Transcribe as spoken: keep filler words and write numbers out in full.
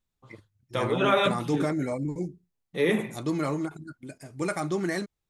طب يعني ايه هم كان رايك؟ عندهم كمان من العلوم. ايه؟ عندهم من العلوم إن إحنا- لا، بقول لك عندهم من علم